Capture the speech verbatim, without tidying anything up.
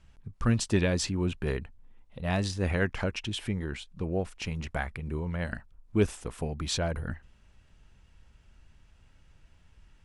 The prince did as he was bid, and as the hair touched his fingers, the wolf changed back into a mare, with the foal beside her.